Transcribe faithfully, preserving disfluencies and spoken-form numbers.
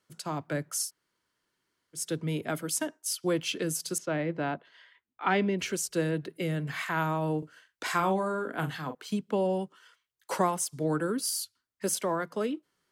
topics interested me ever since, which is to say that I'm interested in how power and how people cross borders historically.